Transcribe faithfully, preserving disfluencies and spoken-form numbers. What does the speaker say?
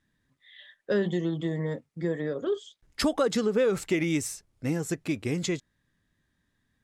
öldürüldüğünü görüyoruz. Çok acılı ve öfkeliyiz. Ne yazık ki Gence